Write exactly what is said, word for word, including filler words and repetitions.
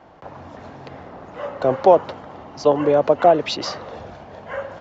компот зомби апокалипсис